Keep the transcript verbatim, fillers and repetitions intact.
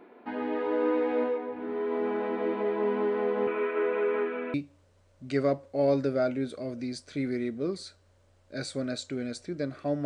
Give up all the values of these three variables, s one, s two and s three, then how